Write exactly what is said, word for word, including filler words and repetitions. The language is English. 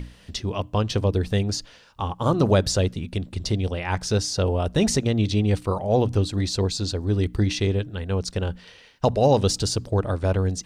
to a bunch of other things uh, on the website that you can continually access. So uh, thanks again, Eugenia, for all of those resources. I really appreciate it. And I know it's going to help all of us to support our veterans